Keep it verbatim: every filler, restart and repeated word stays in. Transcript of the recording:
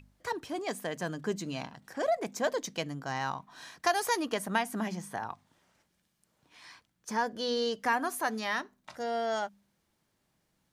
한 편이었어요. 저는 그중에. 그런데 저도 죽겠는 거예요. 간호사님께서 말씀하셨어요. 저기 간호사님 그